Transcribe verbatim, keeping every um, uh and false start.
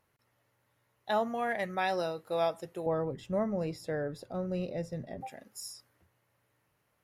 Elmore and Milo go out the door which normally serves only as an entrance.